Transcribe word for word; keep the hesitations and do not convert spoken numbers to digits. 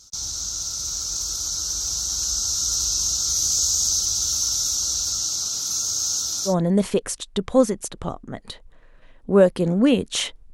On in the fixed deposits department, work in which